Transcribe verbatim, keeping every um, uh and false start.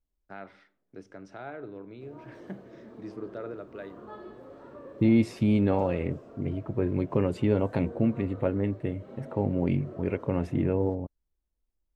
Descansar, dormir, disfrutar de la playa. Sí, sí, no, eh, México pues muy conocido, ¿no? Cancún principalmente es como muy, muy reconocido